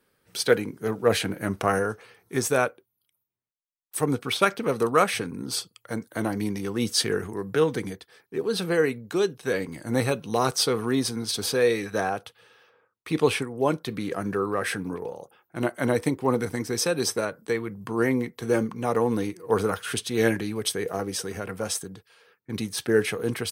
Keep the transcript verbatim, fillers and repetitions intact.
studying the Russian Empire, is that from the perspective of the Russians, and, and I mean the elites here who were building it, it was a very good thing. And they had lots of reasons to say that people should want to be under Russian rule. And I, and I think one of the things they said is that they would bring to them not only Orthodox Christianity, which they obviously had a vested, indeed spiritual interest